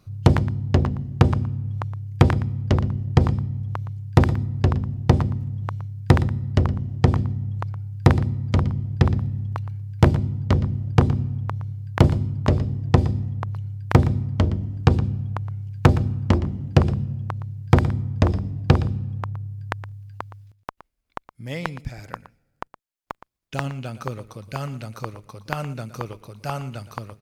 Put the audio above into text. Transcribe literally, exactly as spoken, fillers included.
Main pattern. Dan dan koroko, dan dan koroko, dan dan koroko, dan dan koroko.